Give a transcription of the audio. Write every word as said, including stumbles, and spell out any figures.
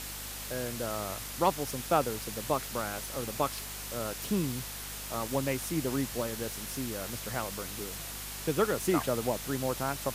and uh, ruffle some feathers of the Bucks brass, or the Bucks uh, team, uh, when they see the replay of this and see uh, Mister Halliburton do it. Because they're going to see no. each other, what, three more times?